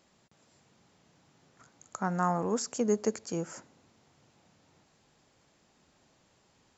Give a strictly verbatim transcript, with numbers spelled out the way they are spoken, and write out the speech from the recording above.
канал русский детектив